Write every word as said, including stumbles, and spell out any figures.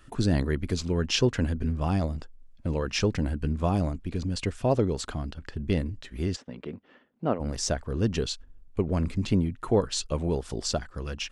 was angry because Lord Chiltern had been violent, and Lord Chiltern had been violent because Mister Fothergill's conduct had been, to his thinking, not only sacrilegious, but one continued course of wilful sacrilege.